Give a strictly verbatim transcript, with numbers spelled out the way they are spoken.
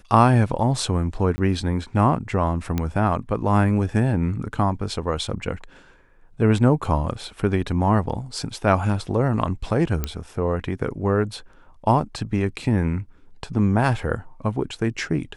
I have also employed reasonings not drawn from without, but lying within the compass of our subject. There is no cause for thee to marvel, since thou hast learned on Plato's authority that words ought to be akin to the matter of which they treat.